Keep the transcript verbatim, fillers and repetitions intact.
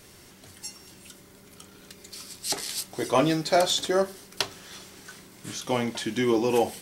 Quick onion test here. I'm just going to do a little